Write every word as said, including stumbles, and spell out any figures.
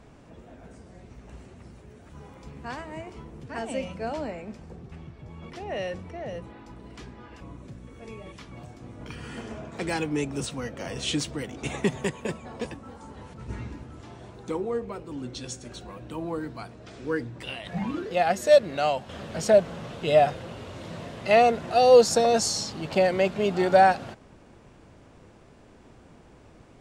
Hi. How's Hi. it going? Good, good. What do you guys? I gotta make this work, guys. She's pretty. Don't worry about the logistics, bro. Don't worry about it. We're good. Yeah, I said no. I said, yeah. And, oh, sis, you can't make me do that.